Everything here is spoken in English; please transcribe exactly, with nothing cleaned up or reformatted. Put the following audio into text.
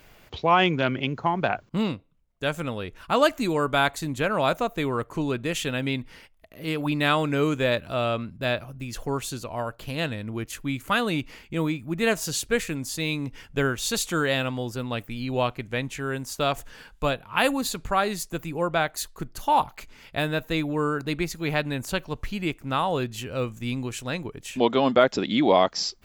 applying them in combat. Hmm. Definitely. I like the Orbaks in general. I thought they were a cool addition. I mean, it, we now know that um, that these horses are canon, which we finally, you know, we, we did have suspicion seeing their sister animals in like the Ewok Adventure and stuff, but I was surprised that the Orbaks could talk and that they were, they basically had an encyclopedic knowledge of the English language. Well, going back to the Ewoks,